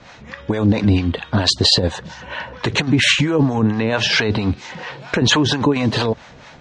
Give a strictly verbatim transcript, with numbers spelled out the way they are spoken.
well nicknamed as the Sieve. There can be fewer more nerve-shredding principles than going into the